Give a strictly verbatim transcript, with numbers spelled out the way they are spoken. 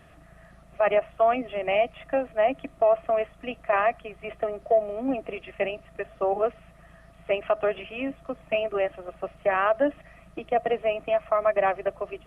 variações genéticas, né, que possam explicar que existam em comum entre diferentes pessoas, sem fator de risco, sem doenças associadas e que apresentem a forma grave da covid